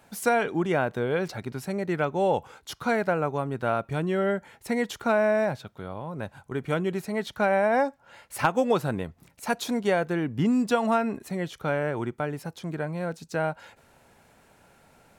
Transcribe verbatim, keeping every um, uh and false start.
살 우리 아들 자기도 생일이라고 축하해달라고 합니다. 변율 생일 축하해 하셨고요. 네, 우리 변율이 생일 축하해. 사공오사 님 사춘기 아들 민정환 생일 축하해. 우리 빨리 사춘기랑 헤어지자.